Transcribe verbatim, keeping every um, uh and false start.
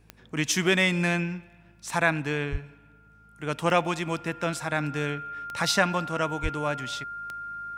우리 주변에 있는 사람들, 우리가 돌아보지 못했던 사람들 다시 한번 돌아보게 도와주시고,